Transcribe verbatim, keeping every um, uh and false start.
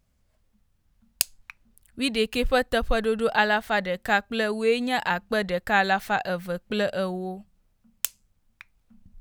wuiɖekɛ ƒe teƒeɖoɖo alafa ɖeka kple ewoe nye akpe ɖeka alafa eve kple ewo.